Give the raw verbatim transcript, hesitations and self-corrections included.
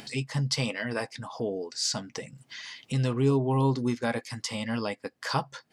a container that can hold something. In the real world, we've got a container like a cup